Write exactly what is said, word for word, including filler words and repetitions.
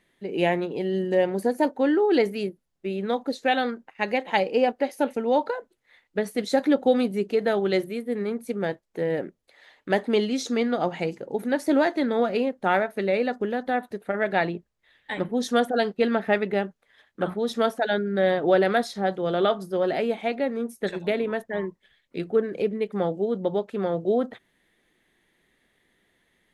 يعني المسلسل كله لذيذ، بيناقش فعلا حاجات حقيقية بتحصل في الواقع، بس بشكل كوميدي كده ولذيذ، ان انت ما ت... ما تمليش منه او حاجة، وفي نفس الوقت ان هو ايه، تعرف العيلة كلها تعرف تتفرج عليه. ما ايوه. فيهوش مثلا كلمة خارجة، ما اه. فيهوش مثلا ولا مشهد ولا لفظ ولا اي حاجة ان انت ان شاء تخجلي الله. مثلا اه. يكون ابنك موجود، باباكي موجود.